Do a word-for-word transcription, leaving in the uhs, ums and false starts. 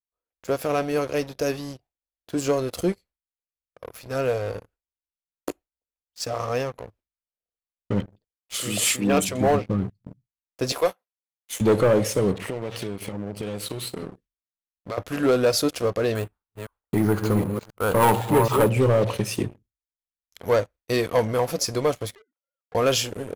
tu vas faire la meilleure grille de ta vie, tout ce genre de trucs, bah, au final, euh, ça sert à rien, quoi. Ouais. Je, tu, je, tu viens, je, tu manges. T'as dit quoi? Je suis d'accord avec ça, ouais. Plus on va te faire monter la sauce, euh... bah plus le, la sauce, tu vas pas l'aimer. Exactement. Ouais. Enfin, plus elle sera dure à apprécier. Ouais. Et oh, mais en fait, c'est dommage parce que bon là, je,